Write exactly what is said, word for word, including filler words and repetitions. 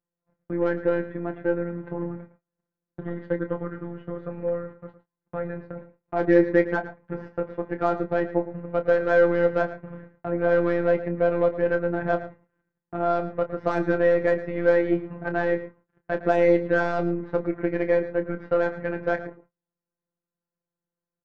We won't dive too much further in the tournament. And you expect the double to show some more finance. I do expect that. That's what the gods of baseball, but they're aware of that. I think they're aware they can bat a lot better than they have. Um, but the signs are there against the U A E, and they they played um, some good cricket against a good South African attack.